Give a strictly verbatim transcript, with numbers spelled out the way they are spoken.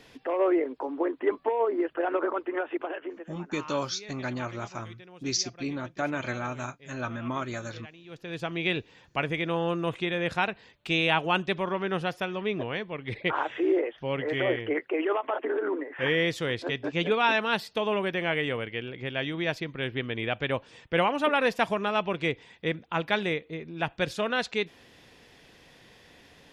Todo bien, con buen tiempo y esperando que continúe así para el fin de semana. Un pietós enganyar la fam, disciplina tan arrelada en la memoria del... El anillo este de San Miguel parece que no nos quiere dejar, que aguante por lo menos hasta el domingo, ¿eh? Porque... Así es, porque... Eso es, que, que llueva a partir del lunes. Eso es, que, que llueva además todo lo que tenga que llover, que, que la lluvia siempre es bienvenida. Pero, pero vamos a hablar de esta jornada porque, eh, alcalde, eh, las personas que...